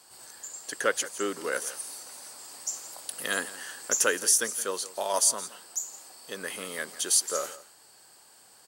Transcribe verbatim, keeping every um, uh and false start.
to cut your food with. And I tell you, this thing feels awesome in the hand. Just the